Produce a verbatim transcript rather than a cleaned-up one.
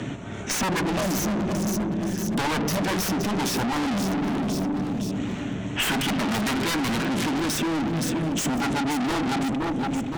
Sebebi dans la diversité de ce monde, ceux qui, par la détermination, sont devenus membres du monde,